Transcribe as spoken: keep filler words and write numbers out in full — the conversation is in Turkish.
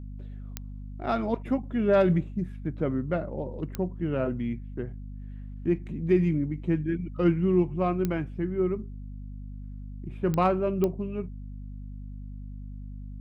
Yani o çok güzel bir histi tabii. Ben, o, o çok güzel bir histi. De- Dediğim gibi kedilerin özgür ruhlarını ben seviyorum. İşte bazen dokunup